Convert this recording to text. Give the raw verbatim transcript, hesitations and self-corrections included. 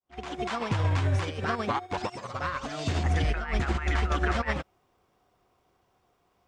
Keep it going, keep it going.